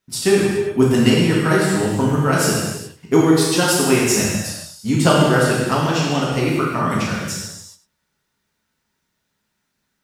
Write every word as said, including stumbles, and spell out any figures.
two. With the negative price rule from Progressive. It works just the way it sounds. You tell Progressive how much you want to pay for car insurance.